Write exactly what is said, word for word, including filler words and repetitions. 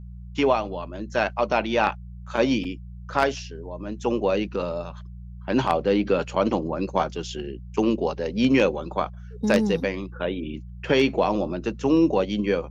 希望我们在澳大利亚可以开始我们中国一个很好的一个传统文化，就是中国的音乐文化，在这边可以推广我们的中国音乐